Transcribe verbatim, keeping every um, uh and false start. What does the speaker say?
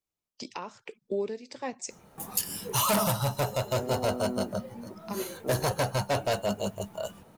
Die acht oder die dreizehn? Ah.